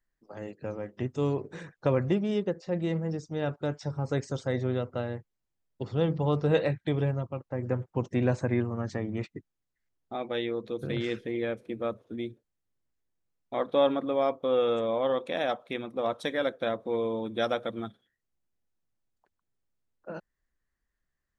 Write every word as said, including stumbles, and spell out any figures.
भाई कबड्डी तो, कबड्डी भी एक अच्छा गेम है जिसमें आपका अच्छा खासा एक्सरसाइज हो जाता है। उसमें भी बहुत एक्टिव रहना पड़ता है, एकदम फुर्तीला शरीर होना चाहिए। हाँ भाई, वो तो सही है, सही है आपकी बात भी। और तो और मतलब आप, और क्या है आपके मतलब अच्छा क्या लगता है आपको ज्यादा करना?